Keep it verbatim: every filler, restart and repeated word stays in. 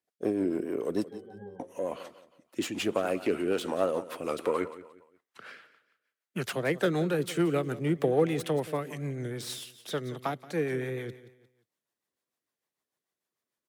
Øh, og det, og det synes jeg bare ikke, jeg hører så meget om fra Lars Boje. Jeg tror da ikke, der er nogen, der er i tvivl om, at Nye Borgerlige står for en sådan ret øh,